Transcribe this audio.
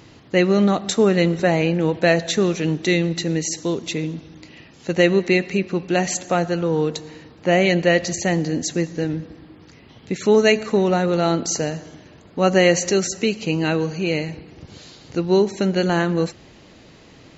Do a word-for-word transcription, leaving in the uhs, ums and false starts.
They will not toil in vain or bear children doomed to misfortune, for they will be a people blessed by the Lord, they and their descendants with them. Before they call, I will answer. While they are still speaking, I will hear. The wolf and the lamb will